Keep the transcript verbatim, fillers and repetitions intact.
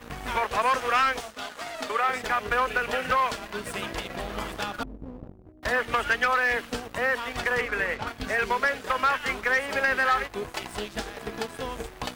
Por favor, Durán. Durán, campeón del mundo. Esto, señores, es increíble. El momento más increíble de la vida.